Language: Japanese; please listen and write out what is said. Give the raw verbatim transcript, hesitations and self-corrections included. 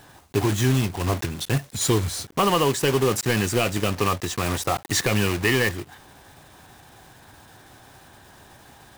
で、これじゅうににこうなってるんですね。そうです。まだまだお聞きしたいことが尽きないんですが、時間となってしまいました。石川稔デイリーライフ。